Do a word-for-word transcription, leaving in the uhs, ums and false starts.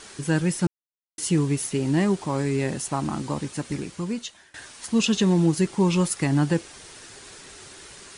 za Risonaciju visine u kojoj je s vama Gorica Pilipović. Slušat ćemo muziku Josquina de